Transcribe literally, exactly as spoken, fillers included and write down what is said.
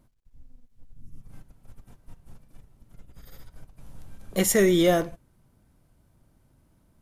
Ese día